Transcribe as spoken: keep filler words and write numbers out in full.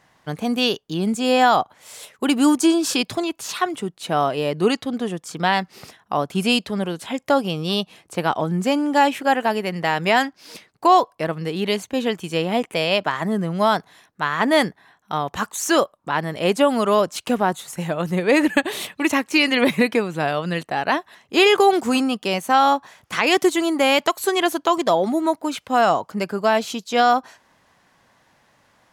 저는 텐디 이은지예요. 우리 묘진 씨 톤이 참 좋죠. 예, 노래 톤도 좋지만 어, 디제이 톤으로도 찰떡이니 제가 언젠가 휴가를 가게 된다면 꼭 여러분들 일일 스페셜 디제이 할 때 많은 응원, 많은 어, 박수, 많은 애정으로 지켜봐 주세요. 네, 왜 그러, 우리 작지인들 왜 이렇게 웃어요, 오늘따라? 일공구이 님께서 다이어트 중인데 떡순이라서 떡이 너무 먹고 싶어요. 근데 그거 아시죠?